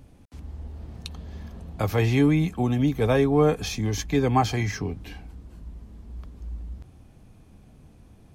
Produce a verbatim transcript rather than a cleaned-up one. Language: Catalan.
Afegiu-hi una mica d'aigua si us queda massa eixut.